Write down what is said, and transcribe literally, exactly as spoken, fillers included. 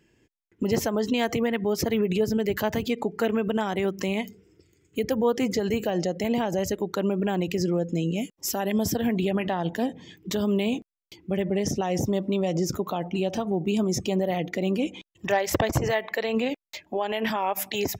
मुझे समझ नहीं आती, मैंने बहुत सारी वीडियोस में देखा था कि कुकर में बना रहे होते हैं, ये तो बहुत ही जल्दी गल जाते हैं, लिहाजा इसे कुकर में बनाने की ज़रूरत नहीं है। सारे मसर हंडिया में डालकर जो हमने बड़े बड़े स्लाइस में अपनी वेजेस को काट लिया था वो भी हम इसके अंदर ऐड करेंगे। ड्राई स्पाइसेस ऐड करेंगे, वन एंड हाफ टी